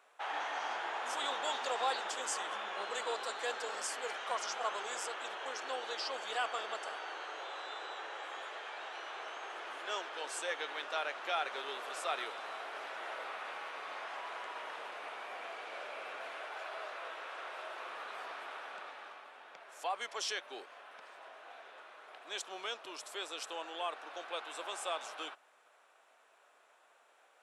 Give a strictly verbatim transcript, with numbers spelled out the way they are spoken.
Foi um bom trabalho defensivo. Obrigou o atacante a receber de costas para a baliza e depois não o deixou virar para rematar. Não consegue aguentar a carga do adversário. Fábio Pacheco. Neste momento, os defesas estão a anular por completo os avançados de...